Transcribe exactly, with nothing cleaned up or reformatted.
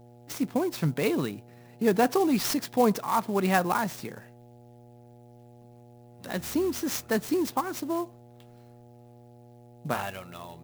sixty points from Bailey. You know, that's only six points off of what he had last year. That seems that seems possible. But I don't know.